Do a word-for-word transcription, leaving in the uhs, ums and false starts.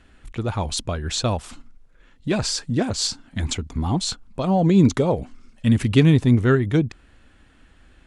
to the house by yourself." "Yes, yes," answered the mouse, "by all means go, and if you get anything very good,